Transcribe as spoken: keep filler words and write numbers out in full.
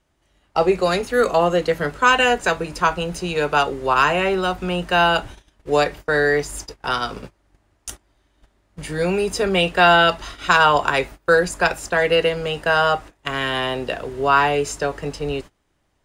I'll be going through all the different products. I'll be talking to you about why I love makeup, what first um, drew me to makeup, how I first got started in makeup, and why I still continue